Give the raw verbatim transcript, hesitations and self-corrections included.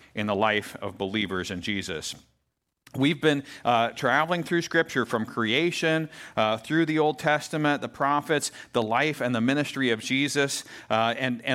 in the life of believers in Jesus. We've been uh, traveling through Scripture from creation, uh, through the Old Testament, the prophets, the life and the ministry of Jesus, uh, and, and